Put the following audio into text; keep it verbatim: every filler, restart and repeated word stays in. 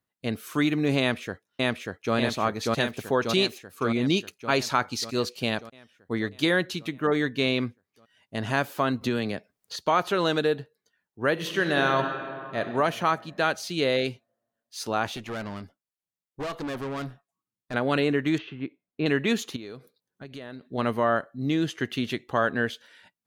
in Freedom, New Hampshire. Hampshire. Join Hampshire. us August tenth Hampshire. to fourteenth Hampshire. for a unique Hampshire. ice hockey skills camp where you're guaranteed to grow your game and have fun doing it. Spots are limited. Register now at rushhockey.ca slash adrenaline. Welcome, everyone. And I want to introduce you, introduce to you, again, one of our new strategic partners,